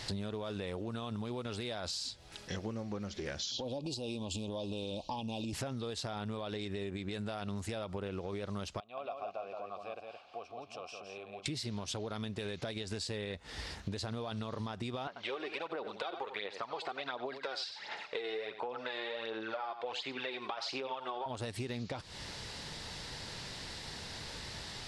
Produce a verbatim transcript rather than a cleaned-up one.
Señor Ugalde, Egunon, muy buenos días. Egunon, buenos días. Pues aquí seguimos, señor Ugalde, analizando esa nueva ley de vivienda anunciada por el gobierno español, a falta de conocer pues muchos, eh, muchísimos seguramente detalles de ese de esa nueva normativa. Yo le quiero preguntar, porque estamos también a vueltas eh, con eh, la posible invasión, o vamos a decir, encaje